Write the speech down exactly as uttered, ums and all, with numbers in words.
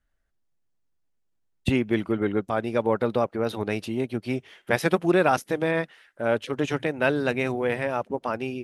जी बिल्कुल बिल्कुल, पानी का बोतल तो आपके पास होना ही चाहिए, क्योंकि वैसे तो पूरे रास्ते में छोटे छोटे नल लगे हुए हैं, आपको पानी